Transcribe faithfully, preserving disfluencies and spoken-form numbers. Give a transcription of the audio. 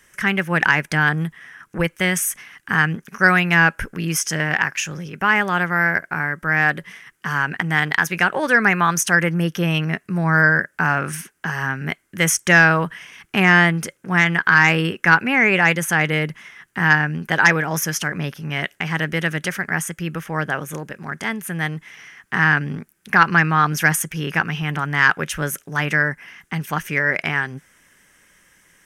kind of what I've done with this. Um, growing up, we used to actually buy a lot of our, our bread. Um, and then as we got older, my mom started making more of um, this dough. And when I got married, I decided um, that I would also start making it. I had a bit of a different recipe before that was a little bit more dense, and then um, got my mom's recipe, got my hand on that, which was lighter and fluffier and